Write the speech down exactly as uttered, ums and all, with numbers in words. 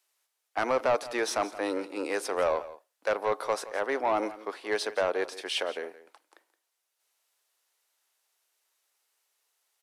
I'm about to do something in Israel that will cause everyone who hears about it to shudder.